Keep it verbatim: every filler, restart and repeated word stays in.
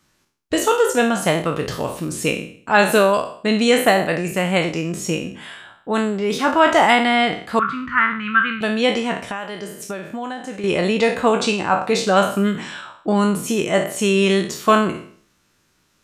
Besonders wenn wir selber betroffen sind. Also wenn wir selber diese Heldin sind. Und ich habe heute eine Coaching-Teilnehmerin bei mir, die hat gerade das zwölf Monate Be a Leader Coaching abgeschlossen und sie erzählt von